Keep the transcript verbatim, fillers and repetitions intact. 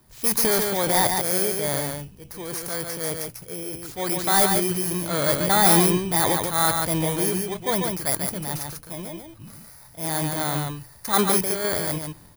feature for that day. The, the tour starts at eight forty-five or at nine. Matt will talk, and then we, we're going to Trenton to Master Canyon. And um, Tom Baker and